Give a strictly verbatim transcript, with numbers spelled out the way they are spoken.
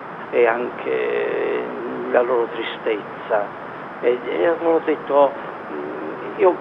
e anche la loro tristezza. E, e avevo detto, io